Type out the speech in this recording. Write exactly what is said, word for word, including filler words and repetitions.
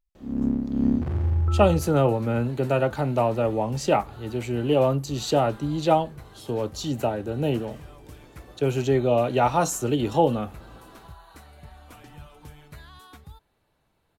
上一次呢，我们跟大家看到在王下，也就是《列王纪下》第一章所记载的内容，就是这个亚哈死了以后呢，